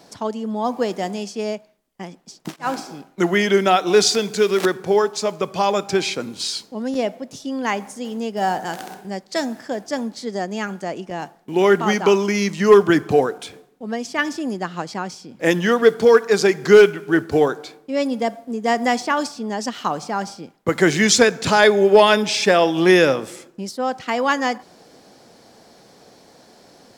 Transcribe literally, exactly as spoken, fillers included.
仇敌魔鬼的那些呃消息。We do not listen to the reports of the politicians. 我们也不听来自于那个呃那政客政治的那样的一个报道。Lord, we believe your report. 我们相信你的好消息。And your report is a good report. 因为你的你的那消息呢是好消息。Because you said Taiwan shall live. 你说台湾呢